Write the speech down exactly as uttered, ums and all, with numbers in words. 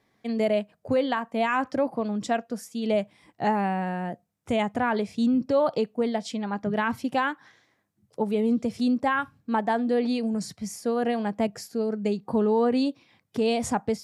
rendere quella a teatro con un certo stile eh, teatrale finto e quella cinematografica ovviamente finta, ma dandogli uno spessore, una texture dei colori che sapesse